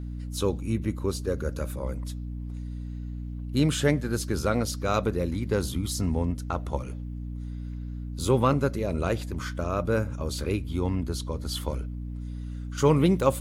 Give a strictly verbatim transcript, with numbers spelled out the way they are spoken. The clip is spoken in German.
zog Ibykus, der Götterfreund. Ihm schenkte des Gesanges Gabe der Lieder süßen Mund Apoll. So wandert er an leichtem Stabe aus Regium des Gottes voll. Schon winkt auf